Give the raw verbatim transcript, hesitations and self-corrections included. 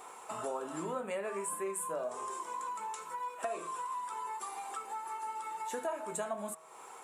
Boludo, mira lo que es eso. Hey, yo estaba escuchando música.